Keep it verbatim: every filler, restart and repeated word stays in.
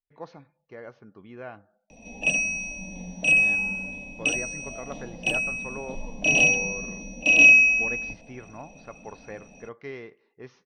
cosa que hagas en tu vida eh, podrías encontrar la felicidad tan solo por, por existir, ¿no? O sea, por ser. Creo que es